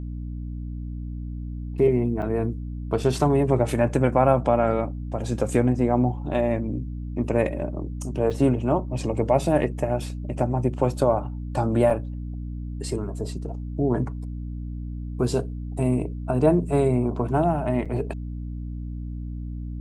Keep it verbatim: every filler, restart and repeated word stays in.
Qué bien, Adrián. Pues eso está muy bien porque al final te prepara para, para situaciones, digamos, eh, impre- eh, impredecibles, ¿no? O sea, lo que pasa, estás, estás más dispuesto a cambiar si lo necesitas. Muy bien. Pues, eh, Adrián, eh, pues nada, eh,